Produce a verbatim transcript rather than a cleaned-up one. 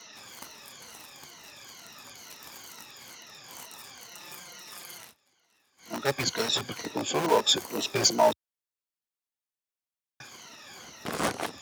Non capisco adesso perché con solo Vox lo Space Mouse